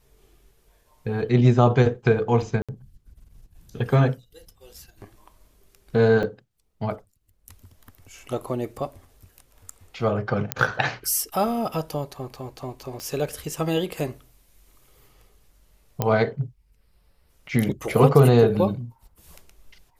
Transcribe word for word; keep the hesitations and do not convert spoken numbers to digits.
Euh, Elisabeth Olsen, tu la connais? Elisabeth Olsen. Euh, ouais, Je la connais pas. tu vas la connaître. C'est- Ah, attends, attends, attends, attends, attends. C'est l'actrice américaine. Ouais, Et tu, tu pourquoi? Et reconnais, le- pourquoi?